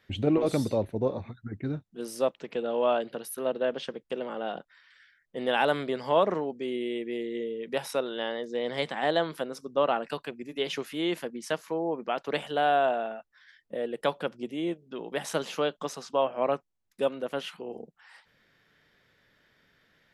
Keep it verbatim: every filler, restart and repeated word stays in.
مش ده اللي هو كان بتاع بص، الفضاء او حاجه زي كده؟ بالظبط كده، هو انترستيلر ده يا باشا بيتكلم على ان العالم بينهار وبيحصل يعني زي نهاية عالم، فالناس بتدور على كوكب جديد يعيشوا فيه، فبيسافروا وبيبعتوا رحلة آه، لكوكب جديد، وبيحصل شوية قصص بقى وحوارات جامدة فشخ و...